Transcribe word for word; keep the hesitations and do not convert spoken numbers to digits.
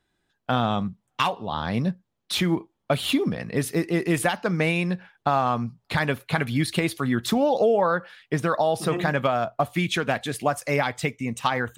um, outline to a human? Is, is is that the main um, kind of kind of use case for your tool, or is there also mm-hmm. kind of a, a feature that just lets A I take the entire